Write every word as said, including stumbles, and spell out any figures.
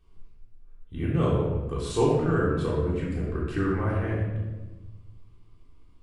You know, the soul curtains are what you can procure in my hand.